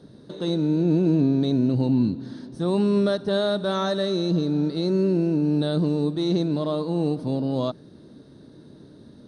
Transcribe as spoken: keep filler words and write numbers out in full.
منهم ثم تاب عليهم إنه بهم رؤوف رحيم